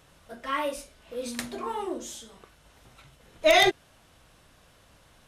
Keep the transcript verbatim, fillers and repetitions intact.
Mas, o estronço. Ele